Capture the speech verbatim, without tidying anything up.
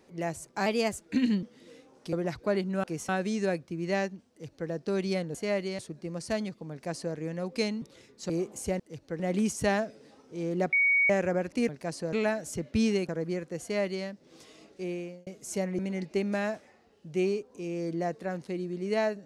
Las áreas que, sobre las cuales no, que no ha habido actividad exploratoria en las áreas en los últimos años, como el caso de Río Neuquén, se, se analiza eh, la posibilidad de revertir. En el caso de Arla, se pide que revierte ese área. Eh, se analiza el tema de eh, la transferibilidad